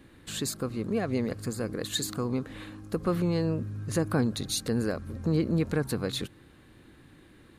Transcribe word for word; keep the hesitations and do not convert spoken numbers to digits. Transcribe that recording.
Wszystko wiem, ja wiem jak to zagrać, wszystko umiem, to powinien zakończyć ten zawód, nie, nie pracować już.